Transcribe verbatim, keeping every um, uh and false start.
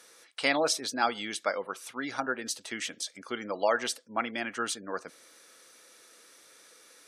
Canalys is now used by over three hundred institutions, including the largest money managers in North America.